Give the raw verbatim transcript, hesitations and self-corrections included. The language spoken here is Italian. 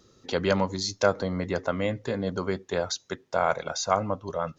che abbiamo visitato immediatamente, né dovette aspettare la salma durante